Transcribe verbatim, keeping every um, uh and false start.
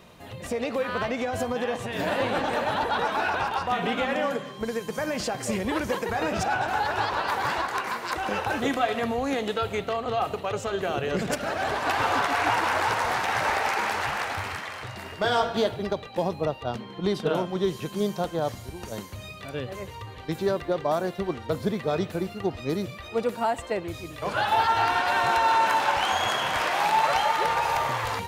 इसे नहीं कोई पता नहीं क्या समझ रहा है। भाभी कह रहे हो मैंने तेरे पहले ही शक सी है नहीं मैंने तेरे पहले ही शक नहीं भाई ने मुंह ही इंज दा कीता उन्हां दा हत्थ परसल जा रहा सी। मैं आपकी एक्टिंग का बहुत बड़ा फैन हूं प्लीज सर मुझे यकीन था कि आप जरूर आएंगे। अरे नीचे आप जब आ रहे थे वो लग्जरी गाड़ी खड़ी थी वो मेरी वो जो घास चल रही थी